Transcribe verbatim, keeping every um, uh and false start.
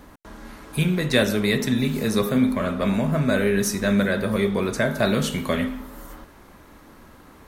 این به جذابیت لیگ اضافه میکند و ما هم برای رسیدن به رده‌های بالاتر تلاش میکنیم.